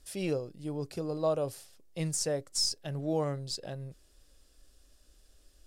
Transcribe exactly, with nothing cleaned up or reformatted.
field. You will kill a lot of insects and worms and